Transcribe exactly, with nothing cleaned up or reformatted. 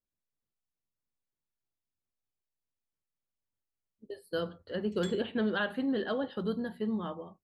بالظبط، اديك قلت احنا بنبقى عارفين من الاول حدودنا فين مع بعض.